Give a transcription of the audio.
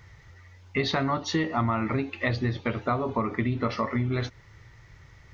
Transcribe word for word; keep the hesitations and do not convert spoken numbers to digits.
Esa noche Amalric es despertado por gritos horribles.